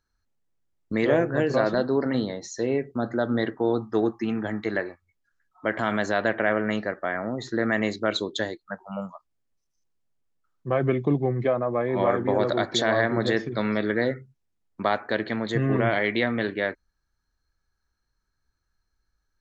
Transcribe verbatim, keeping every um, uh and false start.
मेरा और घर मथुरा ज्यादा से? दूर नहीं है इससे, मतलब मेरे को दो तीन घंटे लगेंगे। बट हाँ, मैं ज्यादा ट्रैवल नहीं कर पाया हूँ, इसलिए मैंने इस बार सोचा है कि मैं घूमूंगा। भाई बिल्कुल घूम के आना भाई, और वाइब भी बहुत अलग होती है अच्छा वहाँ है, की मुझे जैसी। तुम मिल गए। बात करके मुझे पूरा हम्म। आइडिया मिल गया।